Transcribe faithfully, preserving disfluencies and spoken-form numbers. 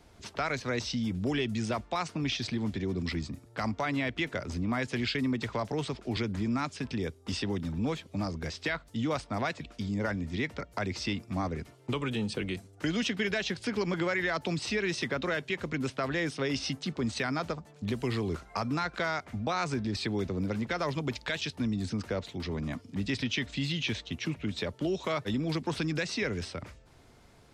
Старость в России более безопасным и счастливым периодом жизни. Компания «Опека» занимается решением этих вопросов уже двенадцать лет. И сегодня вновь у нас в гостях ее основатель и генеральный директор Алексей Маврин. Добрый день, Сергей. В предыдущих передачах цикла мы говорили о том сервисе, который «Опека» предоставляет своей сети пансионатов для пожилых. Однако базой для всего этого наверняка должно быть качественное медицинское обслуживание. Ведь если человек физически чувствует себя плохо, ему уже просто не до сервиса.